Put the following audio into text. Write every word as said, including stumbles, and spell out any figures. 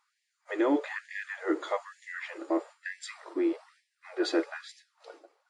Minogue had added her cover version of "Dancing Queen" on the setlist.